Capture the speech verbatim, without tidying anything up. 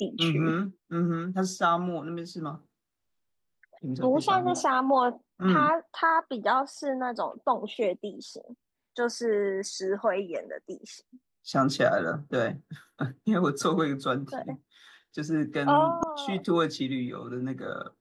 地区。嗯哼，嗯哼，它是沙漠那边是吗？不算是沙漠，嗯、它它比较是那种洞穴地形，就是石灰岩的地形。想起来了，对，因为我做过一个专题，就是跟去土耳其旅游的那个